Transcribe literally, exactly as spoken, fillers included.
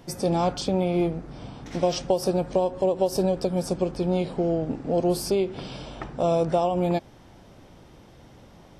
Isti način i baš posljednja, posljednja utakmica protiv njih u, u Rusiji dalo mi je